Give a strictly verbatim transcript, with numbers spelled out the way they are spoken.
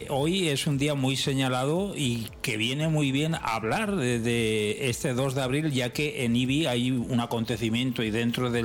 Hoy es un día muy señalado y que viene muy bien hablar de, de este dos de abril, ya que en I B I hay un acontecimiento y dentro del